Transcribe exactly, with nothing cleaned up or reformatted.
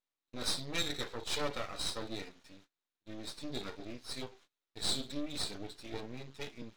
La simmetrica facciata a salienti, rivestita in laterizio, è suddivisa verticalmente in